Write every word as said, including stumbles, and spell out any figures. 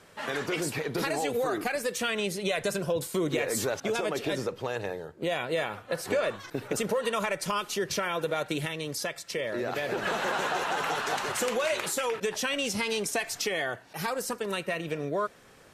And it doesn't, it doesn't How does it work? Food. How does the Chinese... Yeah, it doesn't hold food. Yeah, yes. exactly. You I tell my a, kids a, it's a plant hanger. Yeah, yeah. That's good. It's important to know how to talk to your child about the hanging sex chair yeah. in the bedroom. so, what, so the Chinese hanging sex chair, how does something like that even work?